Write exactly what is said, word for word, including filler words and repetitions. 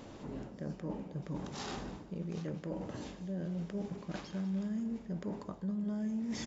the book the book maybe the book the book got some lines the book got no lines